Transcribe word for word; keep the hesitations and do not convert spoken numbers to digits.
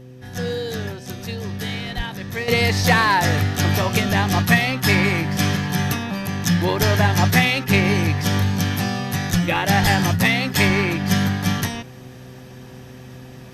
So till then I'll be pretty shy. I'm talking about my pancakes. What about my pancakes? Gotta have my pancakes.